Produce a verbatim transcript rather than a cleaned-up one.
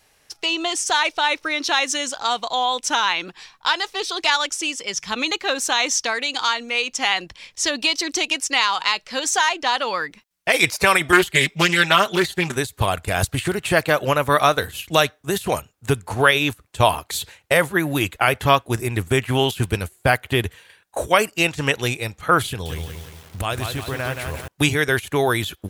famous sci-fi franchises of all time. Unofficial Galaxies is coming to Kosai starting on May tenth, so get your tickets now at kosai dot org. Hey, it's Tony Bruschi. When you're not listening to this podcast, be sure to check out one of our others, like this one, The Grave Talks. Every week, I talk with individuals who've been affected quite intimately and personally by the supernatural. We hear their stories